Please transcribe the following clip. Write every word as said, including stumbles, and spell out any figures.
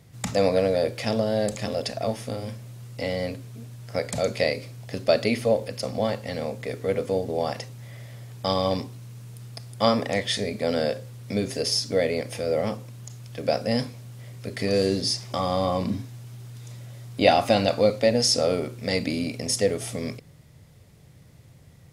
Then we're going to go color, color to alpha, and click OK, because by default it's on white and it'll get rid of all the white. Um, I'm actually going to move this gradient further up to about there, because um, yeah, I found that worked better. So maybe instead of from